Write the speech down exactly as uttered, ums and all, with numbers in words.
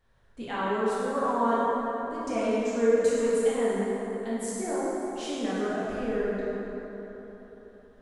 The hours wore on, the day drew to its end, and still she never appeared.